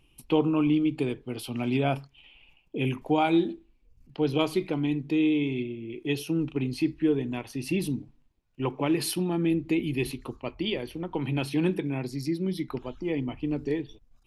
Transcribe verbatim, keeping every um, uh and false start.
trastorno límite de personalidad, el cual pues básicamente es un principio de narcisismo, lo cual es sumamente, y de psicopatía, es una combinación entre narcisismo y psicopatía, imagínate eso.